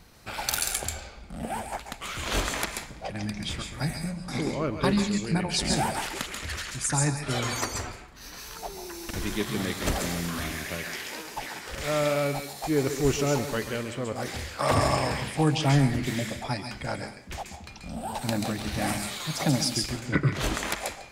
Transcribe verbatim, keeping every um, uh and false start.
Can I make a short right hand? Oh, how do you get metal strength? Besides the... I think you have to make an uh, yeah, the forged iron breakdown as well, I think. Oh, forged iron, you can make a pipe. Got it. And then break it down. That's kind of stupid.